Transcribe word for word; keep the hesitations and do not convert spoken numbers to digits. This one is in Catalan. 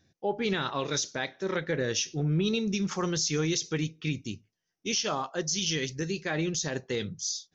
Opinar al respecte requereix un mínim d'informació i esperit crític, i això exigeix dedicar-hi un cert temps.